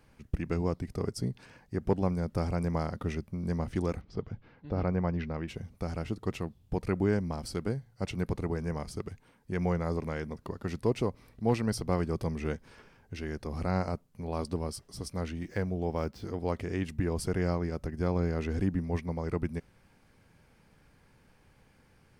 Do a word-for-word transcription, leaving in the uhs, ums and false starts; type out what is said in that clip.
príbehu a týchto vecí, je podľa mňa tá hra nemá, akože nemá filler v sebe. Tá hra nemá nič navyše. Tá hra všetko, čo potrebuje, má v sebe a čo nepotrebuje, nemá v sebe. Je môj názor na jednotku. Akože to, čo môžeme sa baviť o tom, že že je to hra a Last of Us sa snaží emulovať vlaké há bé ó seriály a tak ďalej a že hry by možno mali robiť ne-